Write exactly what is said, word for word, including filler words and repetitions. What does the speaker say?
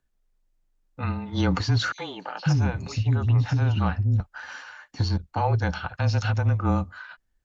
嗯，也不是脆吧，它是墨西哥饼，它是软的，就是包着它，但是它的那个